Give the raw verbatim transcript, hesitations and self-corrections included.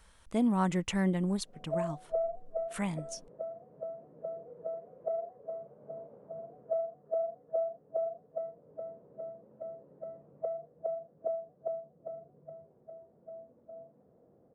Then Roger turned and whispered to Ralph, "Friends."